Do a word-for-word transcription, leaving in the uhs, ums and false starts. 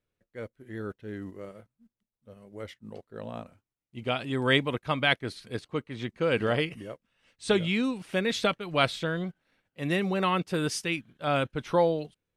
up here to uh, uh, Western North Carolina. You got you were able to come back as as quick as you could, right? Yep. So yep. you finished up at Western, and then went on to the state uh, patrol